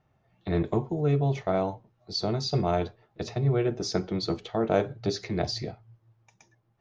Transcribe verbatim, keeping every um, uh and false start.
In an open-label trial, zonisamide attenuated the symptoms of tardive dyskinesia.